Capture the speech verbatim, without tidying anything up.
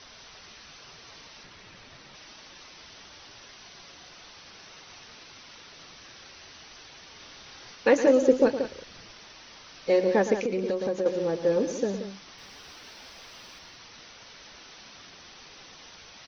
Mas se você... É, no caso, você queria então fazer alguma dança?